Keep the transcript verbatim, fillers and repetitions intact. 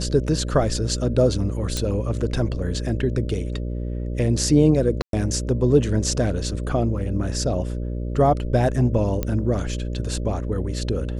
At this crisis, a dozen or so of the Templars entered the gate, and seeing at a glance the belligerent status of Conway and myself, dropped bat and ball and rushed to the spot where we stood.